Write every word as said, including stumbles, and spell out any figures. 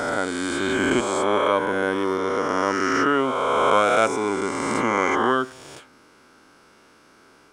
That's a little bit more work.